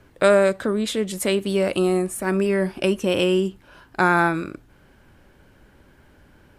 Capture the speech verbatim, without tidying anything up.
uh, Carisha Jatavia and Samir, aka um,